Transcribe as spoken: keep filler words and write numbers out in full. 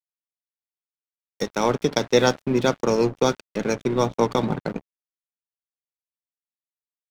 Eta hortik ateratzen dira produktuak errezilgo azoka markarekin.